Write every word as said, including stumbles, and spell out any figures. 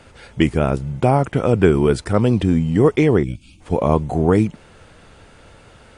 because Doctor Adu is coming to your area for a great